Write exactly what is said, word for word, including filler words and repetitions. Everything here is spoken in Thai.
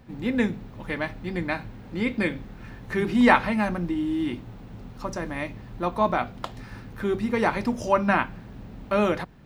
นิดนึงโอเคไหมนิดนึงนะนิดนึงคือพี่อยากให้งานมันดีเข้าใจไหมแล้วก็แบบคือพี่ก็อยากให้ทุกคนน่ะเออ